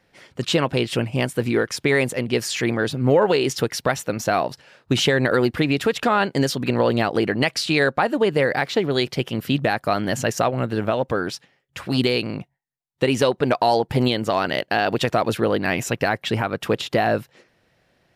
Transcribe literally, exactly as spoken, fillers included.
the channel page to enhance the viewer experience and give streamers more ways to express themselves. We shared an early preview of TwitchCon, and this will begin rolling out later next year. By the way, they're actually really taking feedback on this. I saw one of the developers tweeting that he's open to all opinions on it, uh, which I thought was really nice, like to actually have a Twitch dev